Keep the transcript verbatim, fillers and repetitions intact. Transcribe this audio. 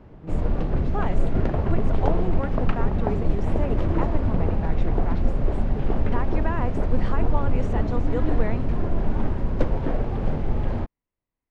Plus, Quinn's only works with factories that use safe, ethical manufacturing practices. Pack your bags with high-quality essentials you'll be wearing